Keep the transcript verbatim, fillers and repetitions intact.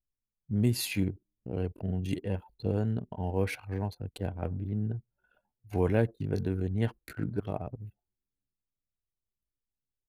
Messieurs, répondit Ayrton en rechargeant sa carabine, voilà qui va devenir plus grave.